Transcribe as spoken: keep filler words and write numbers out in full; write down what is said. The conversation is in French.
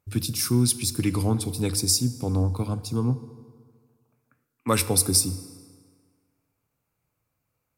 Petite chose puisque les grandes sont inaccessibles pendant encore un petit moment? Moi je pense que si.